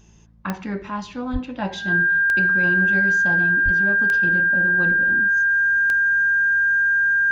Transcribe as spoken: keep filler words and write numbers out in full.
After a pastoral introduction, the Granger setting is replicated by the woodwinds.